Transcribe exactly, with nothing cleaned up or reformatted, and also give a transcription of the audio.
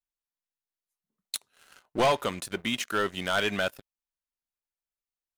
Welcome to the Beech Grove United Methodist